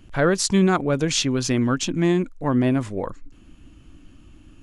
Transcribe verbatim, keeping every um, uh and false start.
Pirates knew not whether she was a merchantman or man of war.